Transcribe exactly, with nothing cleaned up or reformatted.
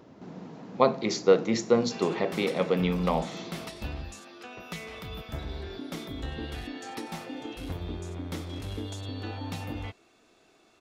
What is the distance to Happy Avenue North?